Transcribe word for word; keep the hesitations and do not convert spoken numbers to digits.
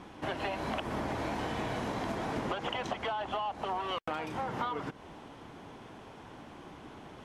fifteen. Let's get the guys off the roof.